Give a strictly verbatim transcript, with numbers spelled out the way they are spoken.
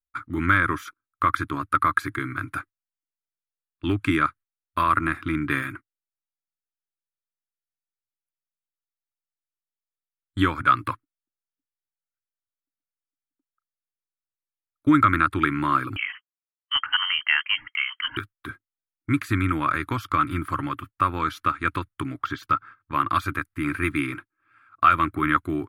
Gumerus kaksituhattakaksikymmentä. Lukija Arne Lindén. Johdanto. Kuinka minä tulin maailmaan? Miksi minua ei koskaan informoitu tavoista ja tottumuksista, vaan asetettiin riviin, aivan kuin joku